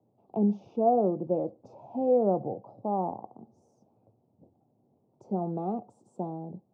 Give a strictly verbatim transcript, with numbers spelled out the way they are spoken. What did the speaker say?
and showed their terrible claws, till Max said,